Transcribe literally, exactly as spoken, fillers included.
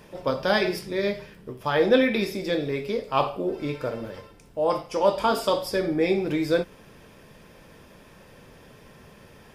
पता है, इसलिए फाइनली डिसीजन लेके आपको ये करना है। और चौथा सबसे मेन रीजन